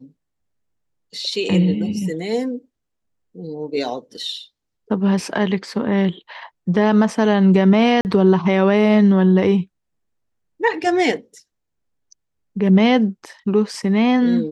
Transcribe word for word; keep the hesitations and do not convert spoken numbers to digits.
الشيء اللي له آه، سنان وما بيعضش. طب هسألك سؤال. ده مثلا جماد ولا حيوان ولا ايه؟ لا، جماد. جماد له سنان مم.